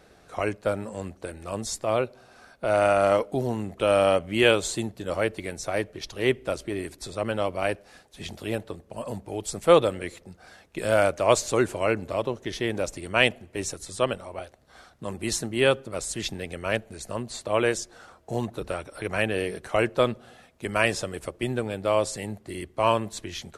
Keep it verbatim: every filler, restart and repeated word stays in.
Kaltern und dem Nonstal. Und wir sind in der heutigen Zeit bestrebt, dass wir die Zusammenarbeit zwischen Trient und Bozen fördern möchten. Das soll vor allem dadurch geschehen, dass die Gemeinden besser zusammenarbeiten. Nun wissen wir, was zwischen den Gemeinden des Nonstales und der Gemeinde Kaltern gemeinsame Verbindungen da sind, die Bahn zwischen